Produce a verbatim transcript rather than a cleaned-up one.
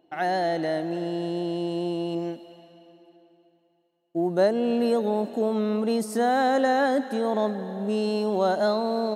العالمين أبلغكم رسالات ربي وأنصر